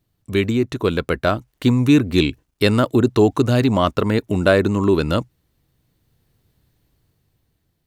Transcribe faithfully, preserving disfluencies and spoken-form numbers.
വെടിയേറ്റ് കൊല്ലപ്പെട്ട കിംവീർ ഗിൽ എന്ന ഒരു തോക്കുധാരി മാത്രമേ ഉണ്ടായിരുന്നുള്ളൂവെന്ന്